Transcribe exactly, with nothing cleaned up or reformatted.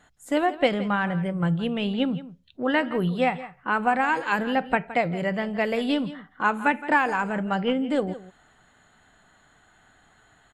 சிவபெருமானது மகிமையும் உலகுய்ய அவரால் அருளப்பட்ட விரதங்களையும் அவற்றால் அவர் மகிழ்ந்து